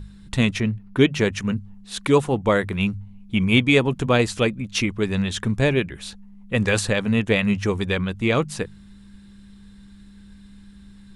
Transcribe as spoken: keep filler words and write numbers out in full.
attention, good judgment, skillful bargaining, he may be able to buy slightly cheaper than his competitors, and thus have an advantage over them at the outset.